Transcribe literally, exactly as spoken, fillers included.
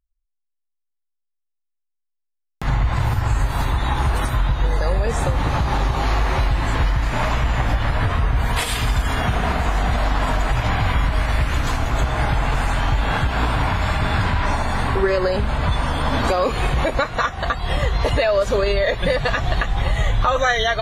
Então vai ser. Really? Go. That was weird. I was like, y'all